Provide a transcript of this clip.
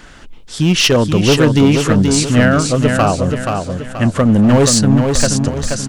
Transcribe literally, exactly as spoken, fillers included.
He shall deliver thee from the snare of the fowler, and from the noisome pestilence.